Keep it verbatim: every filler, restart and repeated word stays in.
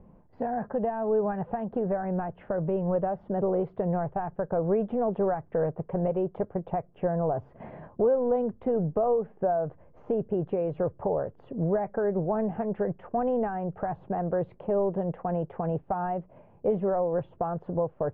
Sarah Kudau, we want to thank you very much for being with us, Middle East and North Africa Regional Director at the Committee to Protect Journalists. We'll link to both of C P J's reports. Record one hundred twenty-nine press members killed in twenty twenty-five. Israel responsible for